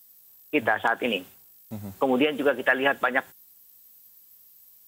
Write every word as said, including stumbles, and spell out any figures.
kita saat ini. Mm-hmm. Kemudian juga kita lihat banyak